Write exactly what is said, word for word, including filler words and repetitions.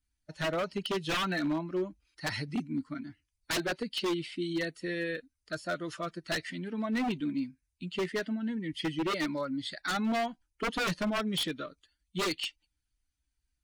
خطراتی که جان امام رو تهدید میکنه. البته کیفیت تصرفات تکفینی رو ما نمیدونیم، این کیفیت رو ما نمیدونیم چجوری اعمال میشه، اما دو تا احتمال میشه داد. یک،